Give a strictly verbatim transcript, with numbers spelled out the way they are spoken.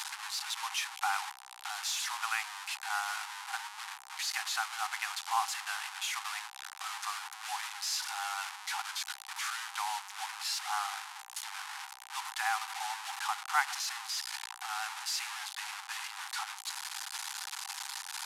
There's much about uh, struggling, um, and we've sketched out with Abigail's part in, uh, in struggling over what is uh, kind of approved of, what is uh, you know, looked down upon, what kind of practices, um, seen as being the kind of